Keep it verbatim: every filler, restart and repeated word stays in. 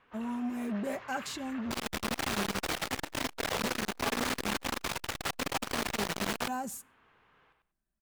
àwọn ọmọ ẹgbẹ́ Action Group